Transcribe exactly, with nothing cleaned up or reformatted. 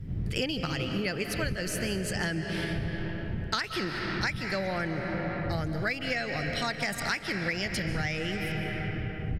Anybody, you know, it's one of those things. Um, I can I can go on on the radio, on the podcast. I can rant and rave,